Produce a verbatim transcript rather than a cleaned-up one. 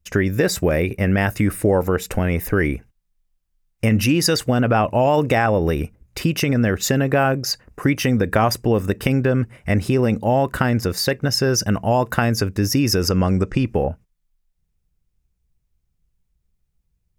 this way in Matthew four, verse twenty-three. And Jesus went about all Galilee, teaching in their synagogues, preaching the gospel of the kingdom, and healing all kinds of sicknesses and all kinds of diseases among the people.